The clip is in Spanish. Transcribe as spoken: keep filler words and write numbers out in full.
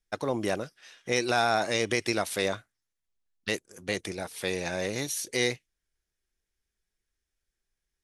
la colombiana. Eh, la eh, Betty la Fea. Be- Betty la Fea es... eh,